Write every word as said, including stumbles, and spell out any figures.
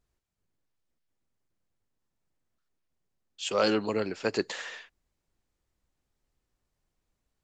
سؤال المرة اللي فاتت.